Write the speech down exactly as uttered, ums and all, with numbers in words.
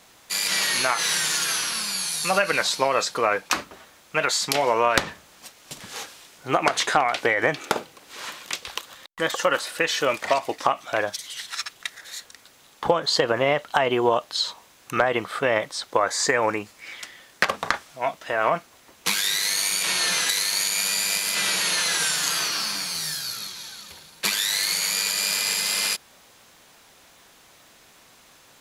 Nah. Not even the slightest glow. Not a smaller load. There's not much current there then. Let's try this Fisher and Paykel pump motor. zero point seven amp, eighty watts. Made in France by Celni. Alright, power on.